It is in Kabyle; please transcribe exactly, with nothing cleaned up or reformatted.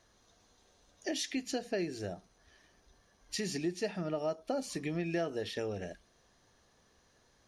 Acki-tt a Fayza, d tizlit i ḥemmleɣ aṭas segmi lliɣ d acawrar.